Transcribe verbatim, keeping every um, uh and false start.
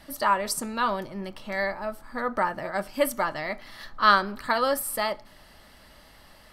his daughter Simone in the care of her brother, of his brother, um, Carlos set